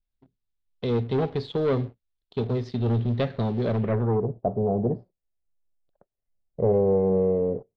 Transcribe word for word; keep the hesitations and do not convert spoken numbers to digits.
É, tem uma pessoa que eu conheci durante o intercâmbio, era um brasileiro, estava em Londres. É,